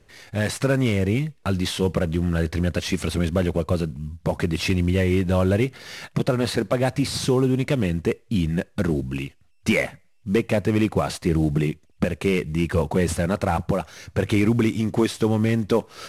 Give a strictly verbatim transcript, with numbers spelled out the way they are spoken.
eh, stranieri al di sopra di una determinata cifra, se non mi sbaglio qualcosa, poche decine di migliaia di dollari, potranno essere pagati solo ed unicamente in rubli. Tiè, beccateveli qua sti rubli, perché dico questa è una trappola, perché i rubli in questo momento